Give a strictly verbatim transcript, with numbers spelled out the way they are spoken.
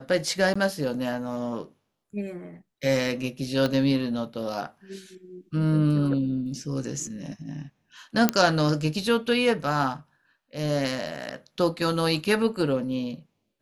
やっぱり違いますよね。あの、ええ、えー劇場で見るのとは。うん、う全然違う。ーん、そうですね。なんかあの、劇場といえば、えー東京の池袋に、